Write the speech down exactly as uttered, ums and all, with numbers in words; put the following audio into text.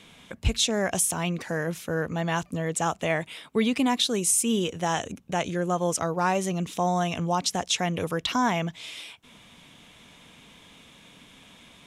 Picture a sine curve for my math nerds out there where you can actually see that that your levels are rising and falling and watch that trend over time.